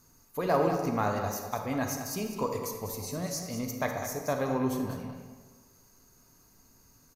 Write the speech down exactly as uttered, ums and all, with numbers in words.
Fue la última de las apenas cinco exposiciones en esta caseta revolucionaria.